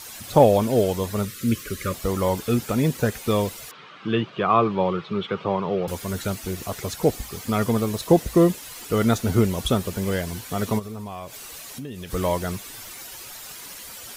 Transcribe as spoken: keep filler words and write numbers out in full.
ta en order från ett mikrokapbolag utan intäkter lika allvarligt som du ska ta en order från exempelvis Atlas Copco. När det kommer till Atlas Copco, då är det nästan hundra procent att den går igenom. När det kommer till de här minibolagen,